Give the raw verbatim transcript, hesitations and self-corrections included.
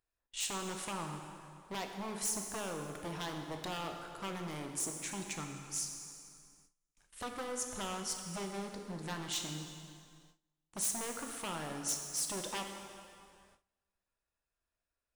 shone afar, like roofs of gold behind the dark colonnades of tree trunks. Figures passed vivid and vanishing. The smoke of fires stood up